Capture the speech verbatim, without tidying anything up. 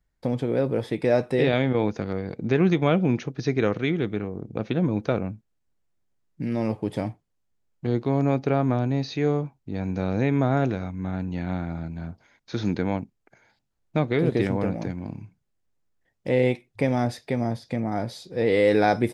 mucho Quevedo, pero sí, Sí, a quédate. mí me gusta Quevedo. Del último álbum yo pensé que era horrible, pero al final me gustaron. No lo he escuchado. Ve con otra amaneció y anda de mala mañana. Eso es un temón. No, Eso es Quevedo que es tiene un buenos temón. temas. Eh, ¿qué más? ¿Qué más? ¿Qué más? Eh, la